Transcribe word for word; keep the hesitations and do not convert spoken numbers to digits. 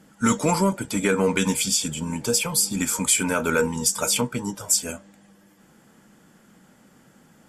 Le conjoint peut également bénéficier d'une mutation s'il est fonctionnaire de l'administration pénitentiaire.